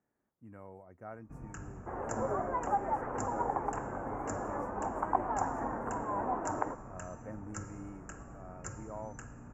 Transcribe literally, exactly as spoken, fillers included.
you know, I got into uh, Ben Levy, uh, we all